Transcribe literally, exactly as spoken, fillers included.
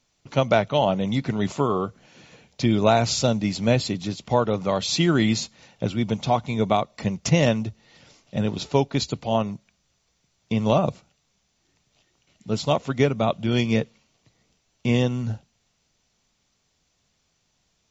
come back on, and you can refer to last Sunday's message. It's part of our series as we've been talking about contend, and it was focused upon in love. Let's not forget about doing it in